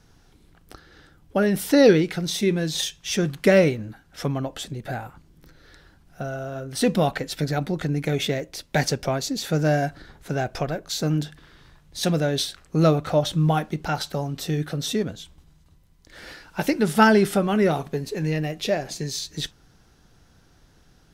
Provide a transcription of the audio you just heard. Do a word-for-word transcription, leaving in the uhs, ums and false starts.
Well, in theory, consumers should gain from monopoly power. Uh, the supermarkets, for example, can negotiate better prices for their for their products, and some of those lower costs might be passed on to consumers. I think the value for money argument in the N H S is, is